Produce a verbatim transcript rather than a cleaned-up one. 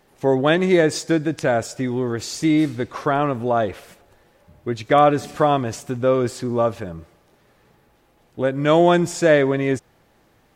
For when he has stood the test, he will receive the crown of life, which God has promised to those who love him. Let no one say when he is